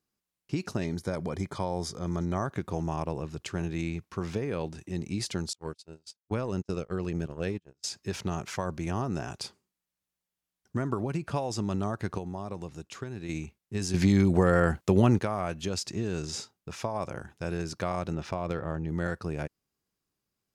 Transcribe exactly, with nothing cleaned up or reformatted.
He claims that what he calls a monarchical model of the Trinity prevailed in Eastern sources well into the early Middle Ages, if not far beyond that. Remember, what he calls a monarchical model of the Trinity is a view where the one God just is the Father. That is, God and the Father are numerically identical.